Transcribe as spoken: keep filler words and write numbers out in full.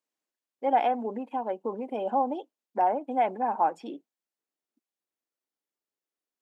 Nên là em muốn đi theo cái hướng như thế hơn ấy. Đấy, thế này mới vào hỏi chị.